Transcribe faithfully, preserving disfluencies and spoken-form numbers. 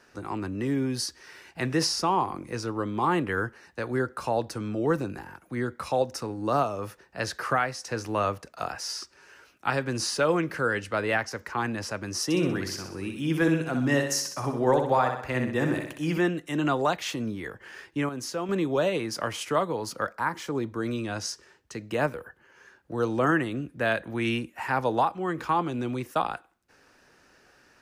on the news. And this song is a reminder that we are called to more than that. We are called to love as Christ has loved us. I have been so encouraged by the acts of kindness I've been seeing recently, even amidst a worldwide pandemic, even in an election year. You know, in so many ways, our struggles are actually bringing us together. We're learning that we have a lot more in common than we thought.